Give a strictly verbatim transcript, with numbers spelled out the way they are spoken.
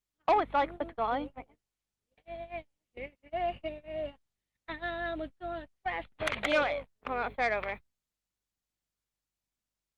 Oh, it's like the guy. I'm gonna crash the... You know what? Hold on, I'll start over.